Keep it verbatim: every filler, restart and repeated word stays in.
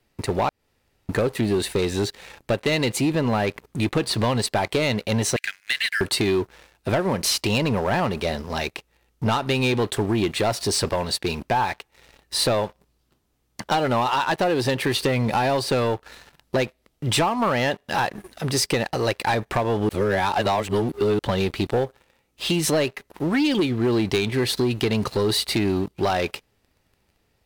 to watch go through those phases. But then it's even like you put Sabonis back in, and it's like a minute or two of everyone standing around again, like not being able to readjust to Sabonis being back. So I don't know. I, I thought it was interesting. I also like John Morant. I, I'm just gonna like I probably plenty of people. He's like really, really dangerously getting close to like